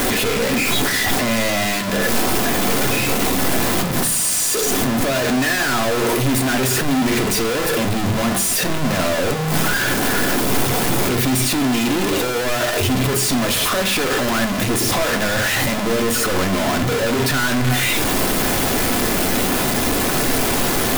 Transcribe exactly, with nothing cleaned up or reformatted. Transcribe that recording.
and but now he's not as communicative, and he wants to know if he's too needy or he puts too much pressure on his partner and what is going on. But every time